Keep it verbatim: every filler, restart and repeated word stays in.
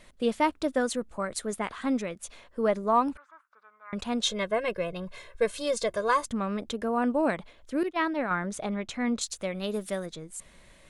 The effect of those reports was that hundreds, who had long persisted in their intention of emigrating, refused at the last moment to go on board, threw down their arms, and returned to their native villages.